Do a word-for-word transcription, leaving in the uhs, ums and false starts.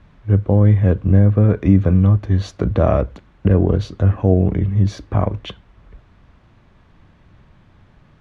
The boy had never even noticed that there was a hole in his pouch.